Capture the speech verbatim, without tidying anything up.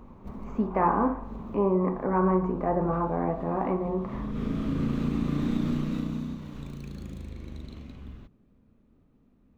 Sita in Ramayana Sita, the Mahabharata, and then